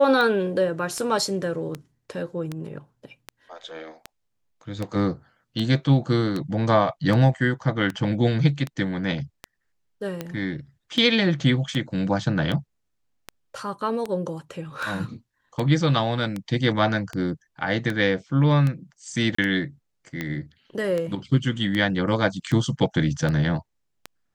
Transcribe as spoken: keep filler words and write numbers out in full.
저는 네, 말씀하신 대로 되고 있네요. 네. 맞아요. 그래서 그 이게 또 그 뭔가 영어 교육학을 전공했기 때문에 네. 그 피엘엘디 혹시 공부하셨나요? 다 까먹은 것 같아요. 어, 거기서 나오는 되게 많은 그 아이들의 플루언시를 그 네. 높여주기 위한 여러 가지 교수법들이 있잖아요.